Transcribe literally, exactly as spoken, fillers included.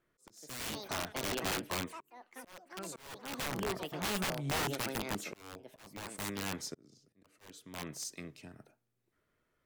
How have you taken control of your finances in the first months in Canada?